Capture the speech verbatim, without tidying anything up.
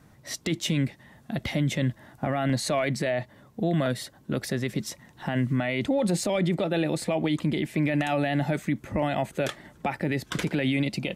stitching attention around the sides there. Almost looks as if it's handmade. Towards the side you've got the little slot where you can get your fingernail there and hopefully pry off the back of this particular unit to get